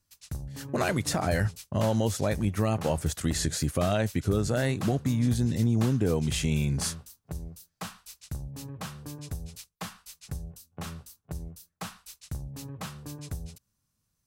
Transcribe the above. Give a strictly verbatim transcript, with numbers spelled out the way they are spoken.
When I retire, I'll most likely drop Office three sixty-five because I won't be using any window machines.